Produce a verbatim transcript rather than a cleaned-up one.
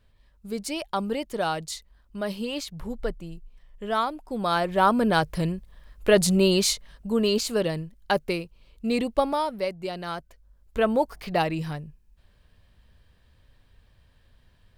ਵਿਜੈ ਅਮ੍ਰਿਤਰਾਜ, ਮਹੇਸ਼ ਭੂਪਤੀ, ਰਾਮਕੁਮਾਰ ਰਾਮਨਾਥਨ, ਪ੍ਰਜਨੇਸ਼ ਗੁਣੇਸ਼ਵਰਨ ਅਤੇ ਨਿਰੂਪਮਾ ਵੈਦਿਆਨਾਥਨ ਪ੍ਰਮੁੱਖ ਖਿਡਾਰੀ ਹਨ।